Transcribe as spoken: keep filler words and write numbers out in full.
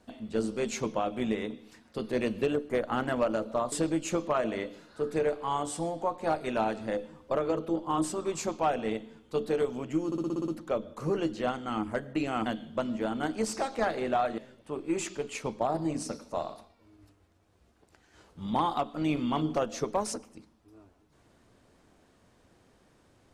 जज्बे छुपा भी ले तो तेरे दिल के आने वाला तासे भी छुपा ले तो तेरे आंसुओं का क्या इलाज है, और अगर तू आंसू भी छुपा ले तो तेरे वजूद का घुल जाना, हड्डियां बन जाना, इसका क्या इलाज है? तो इश्क छुपा नहीं सकता। मां अपनी ममता छुपा सकती?